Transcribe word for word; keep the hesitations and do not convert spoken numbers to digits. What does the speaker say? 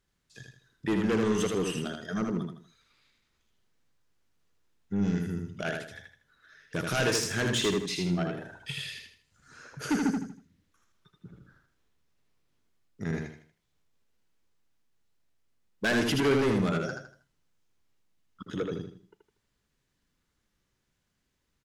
Birbirlerine uzak olsunlar. Anladın mı? Hmm, belki de. Ya kahretsin, her bir şeyde bir şeyim var ya. Evet. Ben iki bir öndeyim bu arada. Hatırlatayım.